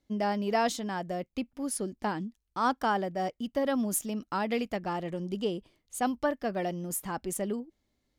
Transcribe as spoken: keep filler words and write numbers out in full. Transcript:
ಯಿಂದ ನಿರಾಶನಾದ ಟಿಪ್ಪು ಸುಲ್ತಾನ್ ಆ ಕಾಲದ ಇತರ ಮುಸ್ಲಿಂ ಆಡಳಿತಗಾರರೊಂದಿಗೆ ಸಂಪರ್ಕಗಳನ್ನು ಸ್ಥಾಪಿಸಲು